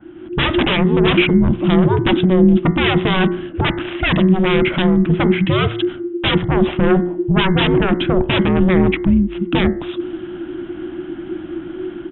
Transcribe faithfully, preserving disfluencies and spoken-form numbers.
Außerdem überraschen Ausfall, dass wir vorbei exceedingly large home consumption test, as also were one or two other large breeds of dogs.